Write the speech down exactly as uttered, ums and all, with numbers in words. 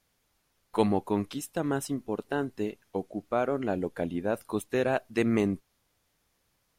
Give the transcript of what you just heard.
Como conquista más importante, ocuparon la localidad costera de Ment.